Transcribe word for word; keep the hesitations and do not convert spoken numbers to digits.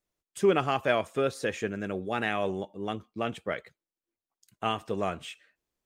two and a half hour first session and then a one hour lunch break after lunch.